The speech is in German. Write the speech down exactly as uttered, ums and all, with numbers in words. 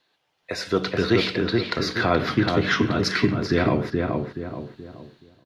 Es wird berichtet, dass Karl Friedrich schon als Kind sehr auf, sehr auf, sehr auf, sehr auf